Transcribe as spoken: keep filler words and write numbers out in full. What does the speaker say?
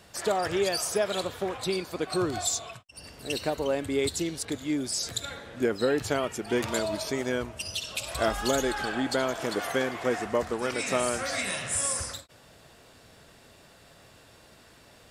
Start, he has seven of the fourteen for the Cruise. I think a couple of N B A teams could use. Yeah, very talented big man. We've seen him. Athletic, can rebound, can defend, plays above the rim at times.